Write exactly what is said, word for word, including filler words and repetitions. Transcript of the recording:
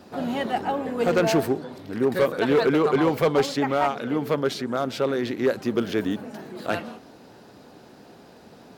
هذا أول هذا نشوفه اليوم اليوم فما اجتماع اليوم فما اجتماع إن شاء الله يأتي بالجديد.